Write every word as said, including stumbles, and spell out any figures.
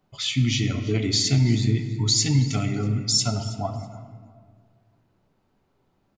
leur suggère d'aller s'amuser au Sanitarium San Juan.